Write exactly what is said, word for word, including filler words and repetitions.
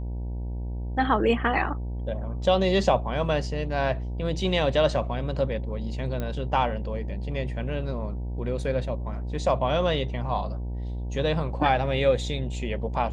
那好厉害啊！对，教那些小朋友们，现在因为今年我教的小朋友们特别多，以前可能是大人多一点，今年全是那种五六岁的小朋友，就小朋友们也挺好的，学得也很快，他们也有兴趣，也不怕